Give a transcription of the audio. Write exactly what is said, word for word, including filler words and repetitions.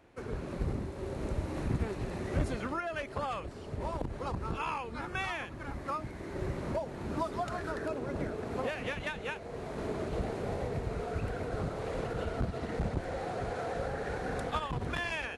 This is really close. Oh, well, no, oh no, man! No, no. Oh, look, look, right there, right here. Come yeah, yeah, yeah, yeah.